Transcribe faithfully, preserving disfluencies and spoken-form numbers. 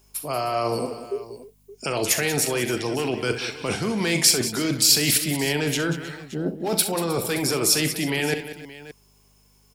uh, and I'll translate it a little bit, but who makes a good safety manager? What's one of the things that a safety manager